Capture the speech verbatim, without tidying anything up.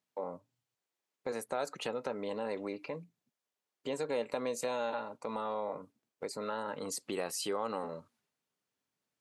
Oh, pues estaba escuchando también a The Weeknd. Pienso que él también se ha tomado pues una inspiración o